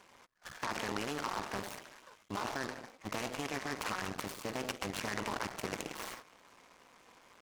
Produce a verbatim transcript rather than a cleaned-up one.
After leaving office, Mofford dedicated her time to civic and charitable activities.